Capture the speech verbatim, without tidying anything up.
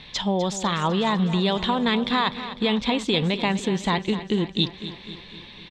โชว์สาวอย่างเดียวเท่านั้นค่ะยังใช้เสียงในการสื่อสารอื่นๆอีก